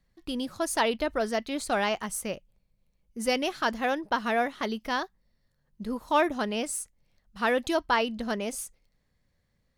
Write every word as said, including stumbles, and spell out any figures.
তিনিশ চাৰিটা প্ৰজাতিৰ চৰাই আছে, যেনে সাধাৰণ পাহাৰৰ শালিকা, ধূসৰ ধনেশ, ভাৰতীয় পাইড ধনেশ